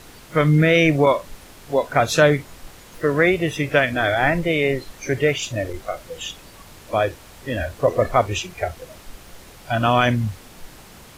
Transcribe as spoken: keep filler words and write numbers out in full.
for me, what what comes. So, for readers who don't know, Andy is traditionally published by, you know, proper publishing company, and I'm